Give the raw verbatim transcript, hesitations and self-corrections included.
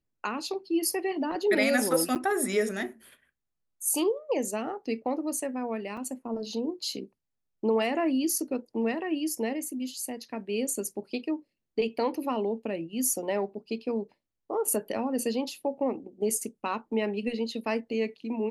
acham que isso é verdade Creem nas suas mesmo. fantasias, né? Sim, exato. E quando você vai olhar, você fala, gente, não era isso que eu, não era isso, não era esse bicho de sete cabeças. Por que que eu dei tanto valor para isso, né? Ou por que que eu, nossa, até- olha, se a gente for com- nesse papo, minha amiga, a gente vai ter aqui